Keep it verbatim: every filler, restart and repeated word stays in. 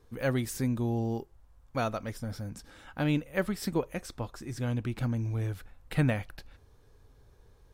every single... Well, that makes no sense. I mean, every single Xbox is going to be coming with Kinect.